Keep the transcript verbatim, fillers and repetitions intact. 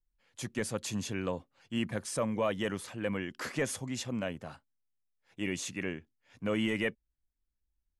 주께서 진실로 이 백성과 예루살렘을 크게 속이셨나이다. 이르시기를 너희에게